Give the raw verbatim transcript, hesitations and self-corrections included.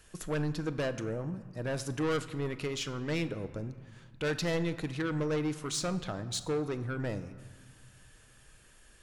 Both went into the bedroom, and as the door of communication remained open, D'Artagnan could hear Milady for some time scolding her maid.